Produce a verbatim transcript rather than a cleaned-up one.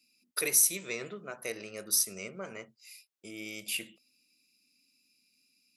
Cresci vendo na telinha do cinema, né, e tipo